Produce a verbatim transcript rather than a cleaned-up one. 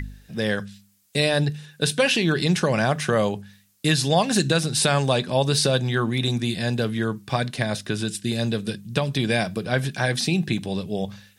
there. And especially your intro and outro, as long as it doesn't sound like all of a sudden you're reading the end of your podcast because it's the end of the – don't do that. But I've I've seen people that will